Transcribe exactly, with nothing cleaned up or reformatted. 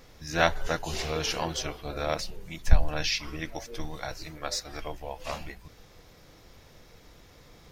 ضعف و گزارش آنچه رخ داده است میتواند شیوه گفتگو از این مسئله را واقعاً بهبود دهد.